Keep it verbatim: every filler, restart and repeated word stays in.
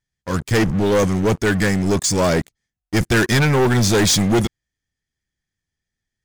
are capable of and what their game looks like if they're in an organization with